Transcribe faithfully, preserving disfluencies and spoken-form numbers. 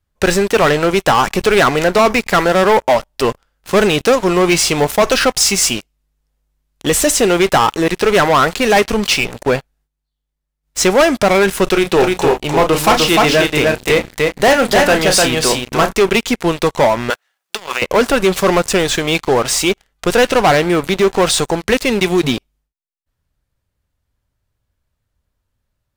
presenterò le novità che troviamo in Adobe Camera Raw otto, fornito col nuovissimo Photoshop C C. Le stesse novità le ritroviamo anche in Lightroom cinque. Se vuoi imparare il fotoritocco in modo facile e divertente, dai un'occhiata al mio sito matteo bricchi punto com, dove, oltre ad informazioni sui miei corsi, potrai trovare il mio videocorso completo in D V D.